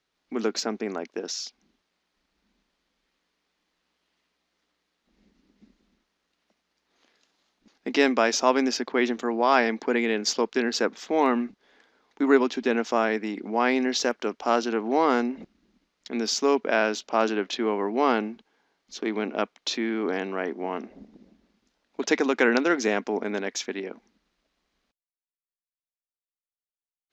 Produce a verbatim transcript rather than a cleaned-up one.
would look something like this. Again, by solving this equation for y and putting it in slope-intercept form, we were able to identify the y-intercept of positive one and the slope as positive two over one. So we went up two and right one. We'll take a look at another example in the next video.